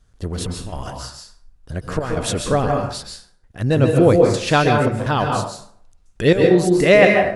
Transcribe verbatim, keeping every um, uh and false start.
There was a pause, then a cry of surprise, and then a voice shouting from the house, "Bill's dead!"